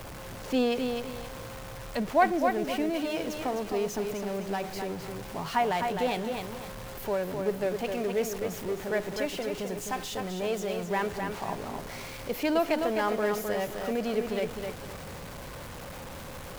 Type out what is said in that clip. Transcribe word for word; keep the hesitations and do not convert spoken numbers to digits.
The, the importance of impunity is probably something I would like to well, highlight again. For with the, taking the risk of repetition, because it's such an amazing, rampant problem. If you look at the numbers, the Comité de Collecte